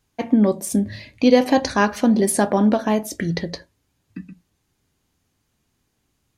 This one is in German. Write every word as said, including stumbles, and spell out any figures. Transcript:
nutzen, die der Vertrag von Lissabon bereits bietet.